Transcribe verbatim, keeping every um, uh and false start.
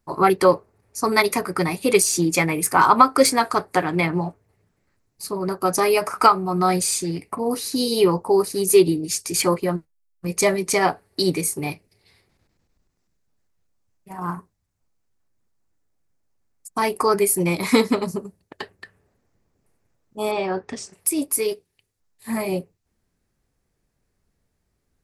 割とそんなに高くないヘルシーじゃないですか。甘くしなかったらね、もう、そう、なんか罪悪感もないし、コーヒーをコーヒーゼリーにして消費はめちゃめちゃいいですね。いやー、最高ですね。ねえ、私、ついつい、はい。